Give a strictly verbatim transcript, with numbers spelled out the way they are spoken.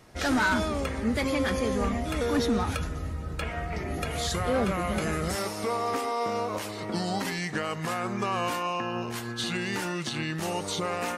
干嘛？我们在片场卸妆，为什么？因为我不会。 우리가 만나 지우지 못할